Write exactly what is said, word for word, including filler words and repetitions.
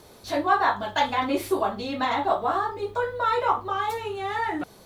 ฉันว่าแบบเหมือนแต่งงานในสวนดีไหมแบบว่ามีต้นไม้ดอกไม้อะไรเงี้ย